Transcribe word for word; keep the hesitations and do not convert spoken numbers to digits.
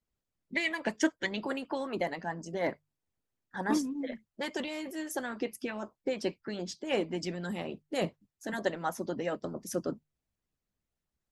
で、なんかちょっとニコニコみたいな感じで話して、うんうん、で、とりあえずその受付終わってチェックインして、で、自分の部屋行って、その後にまあ外出ようと思って外